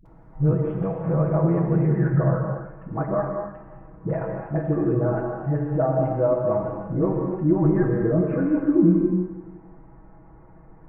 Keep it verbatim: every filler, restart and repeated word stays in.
Really, just don't feel like I'll be able to hear your car. My car? Yeah, absolutely not. Head stop these up on it. You won't, you won't hear me, but I'm sure you'll see me.